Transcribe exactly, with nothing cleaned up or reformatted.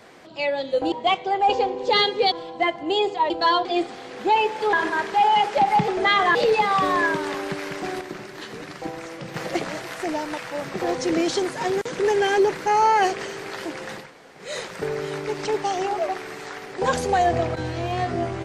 Aaron Lumi, declamation champion. That means our bout is grade two. Mateo Cherenara. Salamat po. Congratulations, anak. Nanalo ka. Picture tayo. Anak, smile naman.